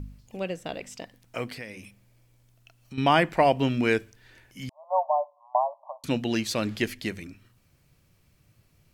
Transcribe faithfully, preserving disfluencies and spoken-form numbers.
What is that extent? Okay. My problem with, you know, my, my personal beliefs on gift giving.